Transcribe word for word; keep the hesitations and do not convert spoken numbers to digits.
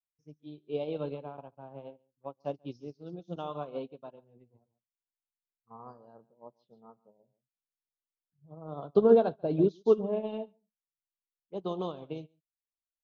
जैसे कि एआई वगैरह आ रखा है, बहुत सारी चीज़ें, तुमने सुना होगा एआई के बारे में भी बहुत। हाँ यार, बहुत सुना तो है। हाँ, तुम्हें क्या लगता है यूज़फुल है या दोनों है?